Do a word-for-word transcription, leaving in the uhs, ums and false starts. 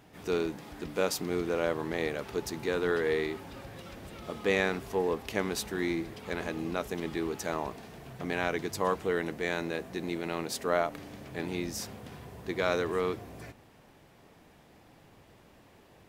The, the best move that I ever made. I put together a, a band full of chemistry, and it had nothing to do with talent. I mean, I had a guitar player in the band that didn't even own a Strap, and he's the guy that wrote